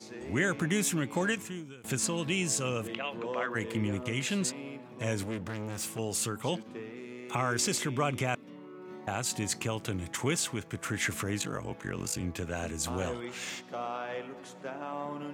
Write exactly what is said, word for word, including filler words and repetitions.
We are produced and recorded through the facilities of Calco Communications as we bring this full circle. Our sister broadcast is Kelton a Twist with Patricia Fraser. I hope you're listening to that as well.